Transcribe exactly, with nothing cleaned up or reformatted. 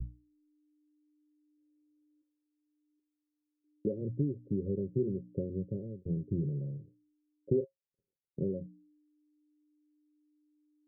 Ja hän pyyhkii heidän silmistään, joka aikaan piinallaan. Tuo ole.